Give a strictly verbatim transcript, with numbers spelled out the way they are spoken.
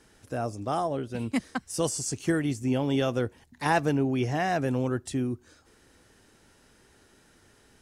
thousand dollars, and Social Security is the only other avenue we have in order to